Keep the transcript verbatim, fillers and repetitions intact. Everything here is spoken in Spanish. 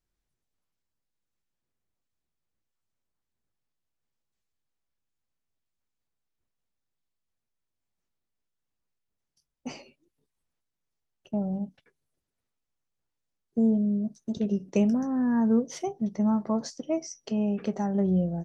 Qué bueno. Y, y el tema dulce, el tema postres, ¿qué, qué tal lo llevas?